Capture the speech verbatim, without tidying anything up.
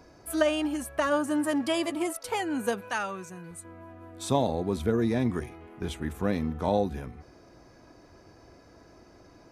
slain his thousands and David his tens of thousands. Saul was very angry. This refrain galled him.